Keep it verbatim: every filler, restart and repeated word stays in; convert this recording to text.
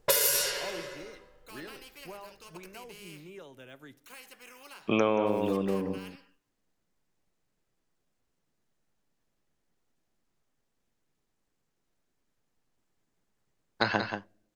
Oh, he did. Really? Well, we know he kneeled at every. No, no, no, no. Haha.